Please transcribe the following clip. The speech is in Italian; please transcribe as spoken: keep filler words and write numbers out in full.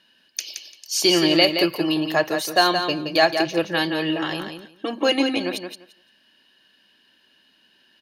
Se non hai letto il comunicato stampa inviato ai giornali online, non puoi nemmeno